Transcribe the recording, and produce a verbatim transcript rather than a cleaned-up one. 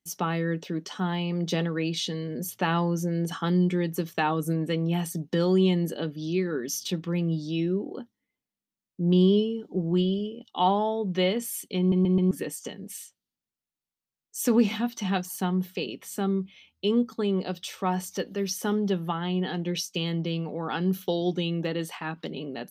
inspired through time, generations, thousands, hundreds of thousands, and yes, billions of years to bring you, me, we, all this in existence. So we have to have some faith, some inkling of trust that there's some divine understanding or unfolding that is happening that's